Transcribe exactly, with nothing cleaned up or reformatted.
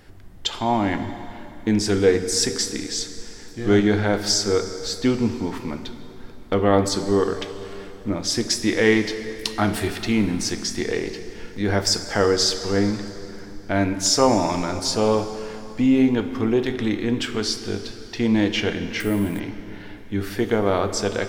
time in the late sixties, yeah. where you have the student movement around the world. You know, sixty-eight, I'm fifteen in sixty-eight. You have the Paris Spring, and so on. And so, being a politically interested teenager in Germany, you figure out that